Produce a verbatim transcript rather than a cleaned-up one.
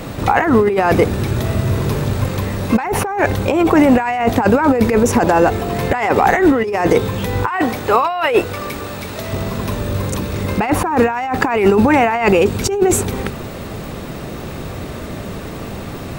para luliade by far එහෙන් කුදින් රායය තදුවා වෙග්ගෙබස් හදාලා රාය වරන් luliade අදෝයි by far රාය කාරි නුඹුනේ රායගේ එච්චිවස්